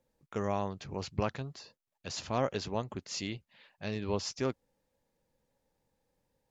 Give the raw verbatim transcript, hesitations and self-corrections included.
ground was blackened as far as one could see, and it was still